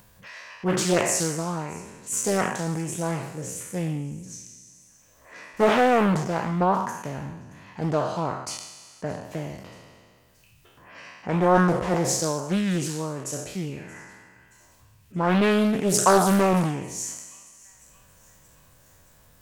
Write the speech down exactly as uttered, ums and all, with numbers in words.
which yet survive, stamped on these lifeless things. The hand that mocked them, and the heart that fed. And on the pedestal these words appear. My name is Ozymandias.